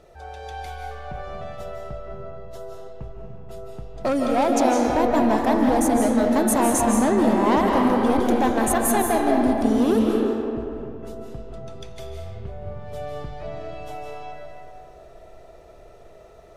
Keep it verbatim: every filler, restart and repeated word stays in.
Oh iya, jangan lupa tambahkan dua sendok makan saus sambal ya. Kemudian kita masak sampai mendidih.